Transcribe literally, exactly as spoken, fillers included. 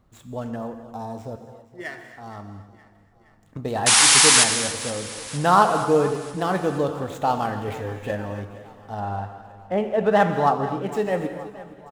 OneNote as a yeah. Um, but yeah, it's a good Natalie episode. Not a good, not a good look for Stoudemire and Disher generally. Uh, and but that happens a lot. Where it's in every.